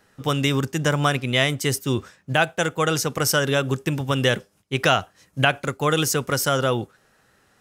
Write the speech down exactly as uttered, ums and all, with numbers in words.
పొంది వృత్తి ధర్మానికి న్యాయం చేస్తూ డాక్టర్ కోడెల శివప్రసాద్గా గుర్తింపు పొందారు. ఇక డాక్టర్ కోడెల శివప్రసాదరావు